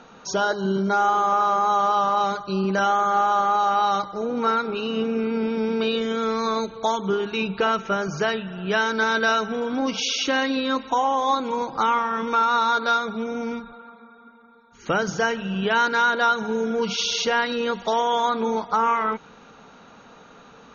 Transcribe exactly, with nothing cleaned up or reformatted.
أرسلنا إلى أمم من قبلك فزين لهم الشيطان أعمالهم فزين لهم الشيطان أعمالهم